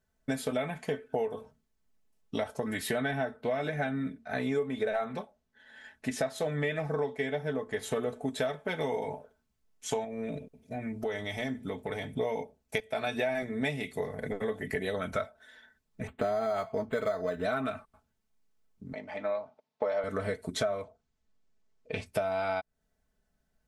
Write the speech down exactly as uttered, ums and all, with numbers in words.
venezolanas que por las condiciones actuales han, han ido migrando. Quizás son menos rockeras de lo que suelo escuchar, pero son un buen ejemplo. Por ejemplo, que están allá en México, era lo que quería comentar. Está Ponte Raguayana, me imagino puedes haberlos escuchado. Está